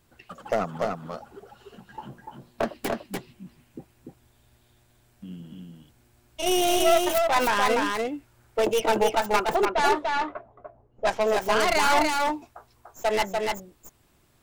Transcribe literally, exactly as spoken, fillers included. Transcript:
ஆமா ஆமா. Paman, pwede kang bukas magpunta. Sa kung araw, sa